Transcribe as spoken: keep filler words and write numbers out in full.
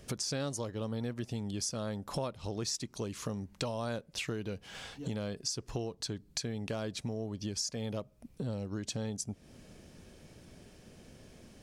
If it sounds like it, I mean, everything you're saying quite holistically, from diet through to, yep. you know, support to, to engage more with your stand-up uh, routines and